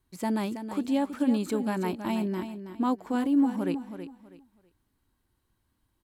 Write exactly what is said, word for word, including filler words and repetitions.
जानाय खुदियाफोरनि जौगानाय आयेना मावख'आरि महरै